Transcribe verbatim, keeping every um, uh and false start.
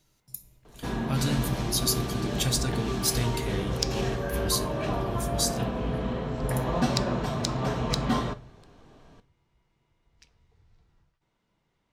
反正就是Chester跟 Stain K 都是 first。